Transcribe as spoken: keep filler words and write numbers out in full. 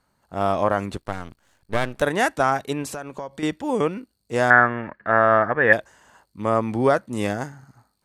uh, orang Jepang. Dan ternyata instan kopi pun yang uh, apa ya membuatnya